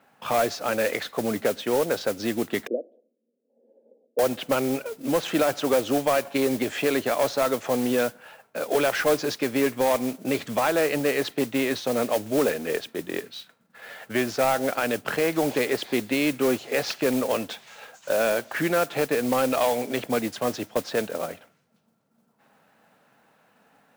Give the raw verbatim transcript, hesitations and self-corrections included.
Preis eine Exkommunikation. Das hat sehr gut geklappt. Und man muss vielleicht sogar so weit gehen, gefährliche Aussage von mir, äh, Olaf Scholz ist gewählt worden, nicht weil er in der S P D ist, sondern obwohl er in der S P D ist. Ich will sagen, eine Prägung der S P D durch Esken und äh, Kühnert hätte in meinen Augen nicht mal die zwanzig Prozent erreicht.